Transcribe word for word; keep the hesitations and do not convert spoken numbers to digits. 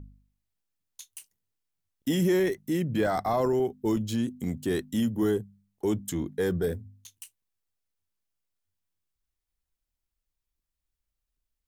Ihe ịbịa arụ ojii nke igwe otu ebe.